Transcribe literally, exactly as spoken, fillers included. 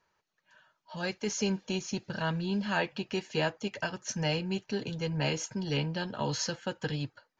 Heute sind Disipramin-haltige Fertigarzneimittel in den meisten Ländern außer Vertrieb.